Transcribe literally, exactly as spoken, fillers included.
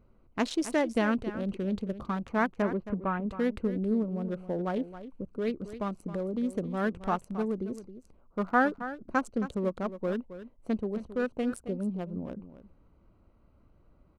As she sat down to enter into the contract that was to bind her to a new and wonderful life, with great responsibilities and large possibilities, her heart, accustomed to look upward, sent a whisper of thanksgiving heavenward.